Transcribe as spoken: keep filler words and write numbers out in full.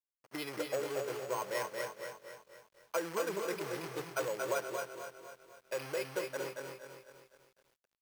beating the owners of Rob Band. I really hope they can use this as a lesson and make them and, and